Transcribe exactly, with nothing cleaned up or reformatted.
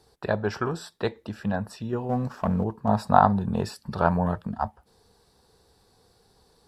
Der Beschluss deckt die Finanzierung von Notmaßnahmen in den nächsten drei Monaten ab.